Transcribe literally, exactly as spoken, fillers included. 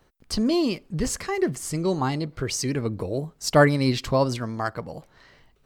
To me, this kind of single-minded pursuit of a goal starting at age twelve is remarkable.